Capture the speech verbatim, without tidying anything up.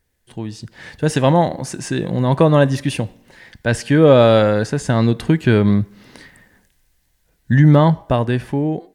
je trouve ici. Tu vois, c'est vraiment, c'est, c'est, on est encore dans la discussion. Parce que euh, ça, c'est un autre truc. Euh, l'humain, par défaut,